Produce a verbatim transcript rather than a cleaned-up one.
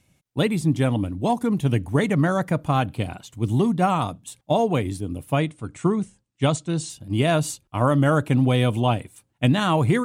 Ladies and gentlemen, welcome to the Great America Podcast with Lou Dobbs, always in the fight for truth, justice, and yes, our American way of life. And now, here